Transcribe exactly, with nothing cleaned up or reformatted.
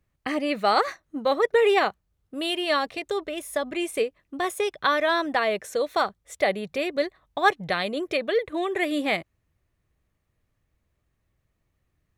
अरे वाह, बहुत बढ़िया! मेरी आँखें तो बेसब्री से बस एक आरामदायक सोफ़ा, स्टडी टेबल और डाइनिंग टेबल ढूंढ रही हैं।